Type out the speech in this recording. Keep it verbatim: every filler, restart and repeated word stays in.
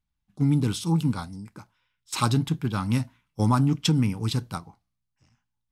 국민들을 속인 거 아닙니까? 사전투표장에 오만 육천 명이 오셨다고.